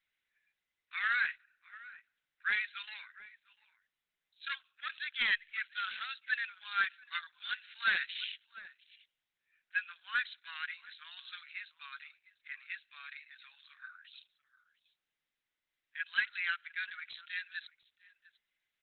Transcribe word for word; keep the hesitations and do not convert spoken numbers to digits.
All right. All right. Praise the Lord. Praise the Lord. So, once again, if the husband and wife are one flesh, then the wife's body is also his body, and his body is also hers. And lately, I've begun to extend this